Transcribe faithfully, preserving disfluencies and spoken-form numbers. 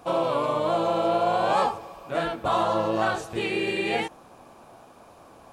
Oh, dan balas